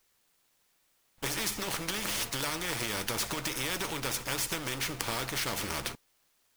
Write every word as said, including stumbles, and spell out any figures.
Es ist noch nicht lange her, dass Gott die Erde und das erste Menschenpaar geschaffen hat.